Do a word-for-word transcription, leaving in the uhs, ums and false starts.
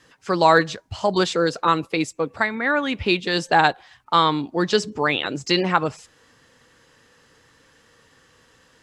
for large publishers on Facebook, primarily pages that um, were just brands, didn't have a